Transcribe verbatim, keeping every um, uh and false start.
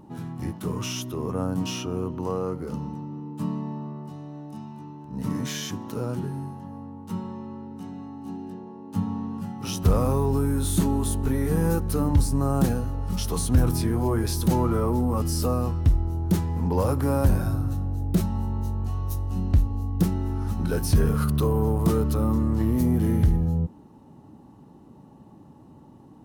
И то, что раньше благом не считали. Ждал Иисус при этом, зная, что смерть Его есть воля у Отца благая для тех, кто в этом мире